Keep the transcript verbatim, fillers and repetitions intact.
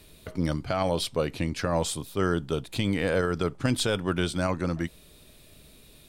Buckingham Palace by King Charles the Third that King or that Prince Edward is now going to be